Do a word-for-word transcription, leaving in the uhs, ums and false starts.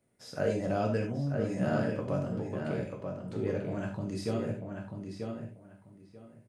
adinerados del mundo, ni nada. Mi papá tampoco es que tuviera como las condiciones, como las condiciones, como las condiciones.